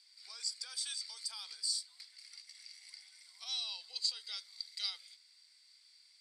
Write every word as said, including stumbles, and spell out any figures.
Was it Duchess or Thomas? Oh, looks like I got, got